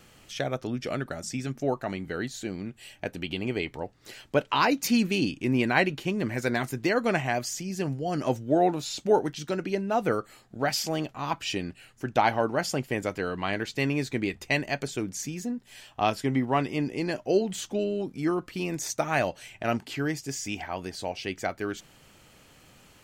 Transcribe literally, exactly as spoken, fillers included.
Shout out to Lucha Underground. Season four coming very soon at the beginning of April. But I T V in the United Kingdom has announced that they're going to have Season one of World of Sport, which is going to be another wrestling option for diehard wrestling fans out there. My understanding is it's going to be a ten-episode season. Uh, it's going to be run in, in an old-school European style. And I'm curious to see how this all shakes out. There is